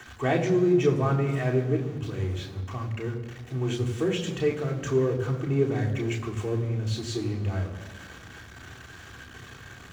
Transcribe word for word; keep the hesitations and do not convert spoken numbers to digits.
Gradually, Giovanni added written plays and a prompter, and was the first to take on tour a company of actors performing in a Sicilian dialect.